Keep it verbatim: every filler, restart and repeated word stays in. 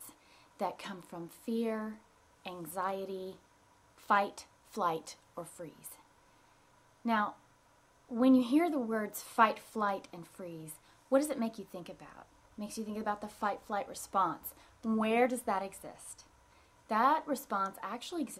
that come from fear, anxiety, fight, flight, or freeze. Now, when you hear the words fight, flight, and freeze, what does it make you think about? It makes you think about the fight, flight response. Where does that exist? That response actually exists